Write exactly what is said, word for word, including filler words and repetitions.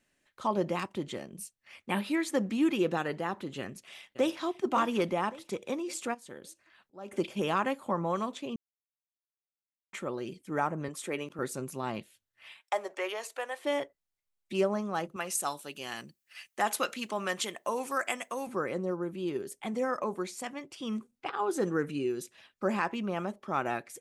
called adaptogens. Now, here's the beauty about adaptogens. They help the body adapt to any stressors, like the chaotic hormonal change naturally throughout a menstruating person's life. And the biggest benefit, feeling like myself again. That's what people mention over and over in their reviews. And there are over seventeen thousand reviews for Happy Mammoth products